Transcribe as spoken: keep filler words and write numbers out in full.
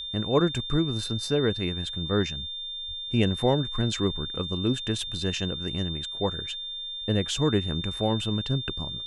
in order to prove the sincerity of his conversion, he informed Prince Rupert of the loose disposition of the enemy's quarters, and exhorted him to form some attempt upon them.